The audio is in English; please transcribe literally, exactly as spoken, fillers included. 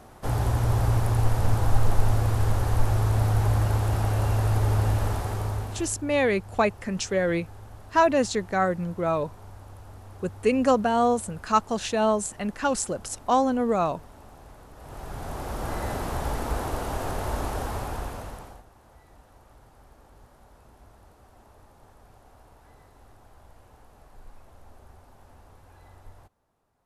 Mistress Mary, quite contrary, how does your garden grow? With dingle bells and cockle shells and cowslips all in a row.